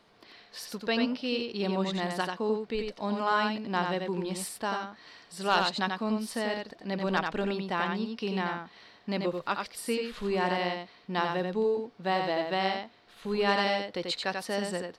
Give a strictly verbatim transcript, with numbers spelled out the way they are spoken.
Vstupenky je možné zakoupit online na webu města, zvlášť na koncert nebo na promítání kina, nebo v akci Fujare na webu w w w tečka fujare tečka c z.